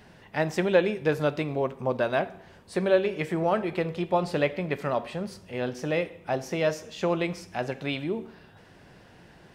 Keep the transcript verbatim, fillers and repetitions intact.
And similarly, there is nothing more, more than that. Similarly, if you want, you can keep on selecting different options. I'll say, I'll say as show links as a tree view.